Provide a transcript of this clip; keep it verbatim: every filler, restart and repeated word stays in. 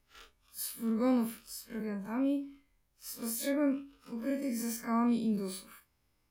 z furgonów z prowiantami spostrzegłem ukrytych za skałami Indusów.